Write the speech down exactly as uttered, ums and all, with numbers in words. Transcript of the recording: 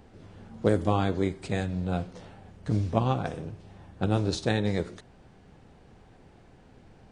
whereby we can uh, combine an understanding of